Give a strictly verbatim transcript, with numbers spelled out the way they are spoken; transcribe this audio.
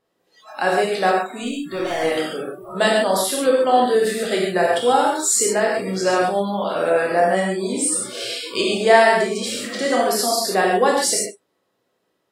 avec l'appui de l'A R E. Maintenant, sur le plan de vue régulatoire, c'est là que nous avons euh, la mainmise, et il y a des difficultés dans le sens que la loi du secteur